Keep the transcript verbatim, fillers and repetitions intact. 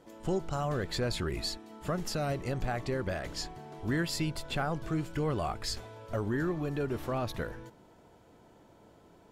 full power accessories, front side impact airbags, rear seat child-proof door locks, a rear window defroster,